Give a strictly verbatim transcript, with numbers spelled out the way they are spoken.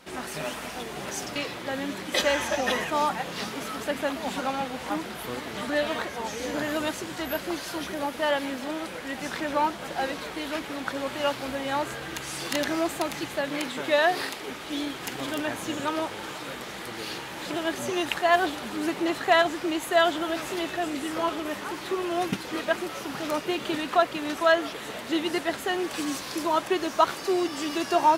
C'est la même tristesse qu'on ressent et c'est pour ça que ça me touche vraiment beaucoup. Je voudrais, je voudrais remercier toutes les personnes qui sont présentées à la maison. J'étais présente avec tous les gens qui m'ont présenté leurs condoléances. J'ai vraiment senti que ça venait du cœur et puis je remercie vraiment, je remercie mes frères, vous êtes mes frères, vous êtes mes sœurs, je remercie mes frères musulmans, je remercie tout le monde, toutes les personnes qui sont présentées, québécois, québécoises. J'ai vu des personnes qui, qui ont appelé de partout, du, de Toronto.